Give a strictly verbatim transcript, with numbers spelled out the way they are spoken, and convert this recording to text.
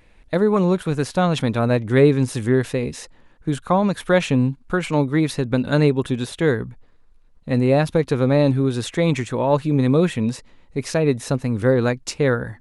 Everyone looked with astonishment on that grave and severe face, whose calm expression personal griefs had been unable to disturb, and the aspect of a man who was a stranger to all human emotions excited something very like terror.